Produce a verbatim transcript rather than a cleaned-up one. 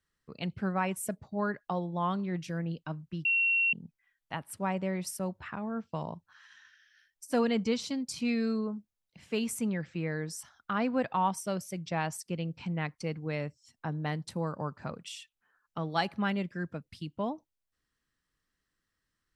and provide support along your journey of becoming. That's why they're so powerful. So in addition to facing your fears, I would also suggest getting connected with a mentor or coach, a like-minded group of people